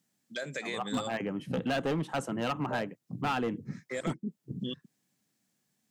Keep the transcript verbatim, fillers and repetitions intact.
لا انت جامد رحمه حاجه مش ف... لا تقريبا مش حسن، هي رحمه حاجه ما علينا. هي رحمه